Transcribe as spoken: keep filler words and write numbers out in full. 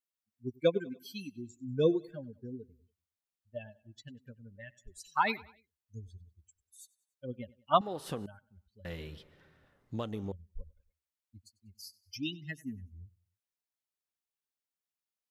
with Governor McKee, there's no accountability that Lieutenant Governor Matos hired those individuals. Now, again, I'm also not going to play Monday morning quarterback. It's, it's Gene has the interview.